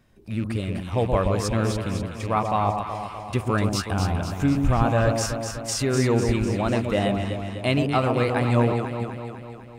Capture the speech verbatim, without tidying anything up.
You can hope our listeners can drop off different uh, food products, cereal being one of them, any other way. I know